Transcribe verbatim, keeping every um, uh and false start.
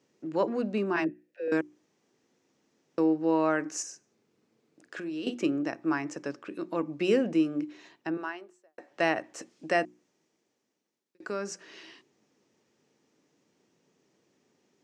what would be my purpose towards creating that mindset that cre- or building a mindset that that because